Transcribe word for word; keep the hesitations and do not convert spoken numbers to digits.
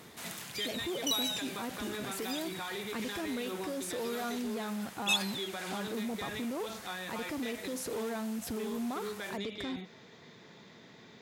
Like who exactly are they? Maksudnya, adakah mereka seorang yang um, uh, umur empat puluh? Adakah mereka seorang suri rumah? Adakah